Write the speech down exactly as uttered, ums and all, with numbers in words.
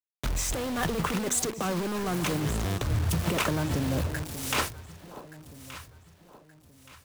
Stay Matte Liquid Lipstick by Rimmel London. Get the London look.